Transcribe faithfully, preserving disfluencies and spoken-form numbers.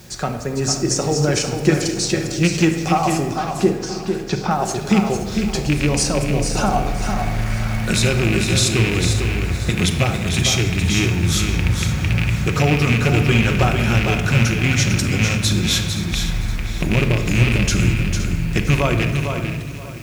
This kind of thing is, is the whole notion of gift exchange. You give powerful gifts to powerful people to give yourself more power. As ever with the story, it was back as it should be used. The cauldron could have been a backhanded contribution to the Nazis. But what about the inventory? It provided, provided